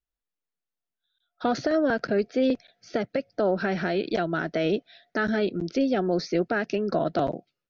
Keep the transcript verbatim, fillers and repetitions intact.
學生話佢知石壁道係喺油麻地，但係唔知有冇小巴經嗰度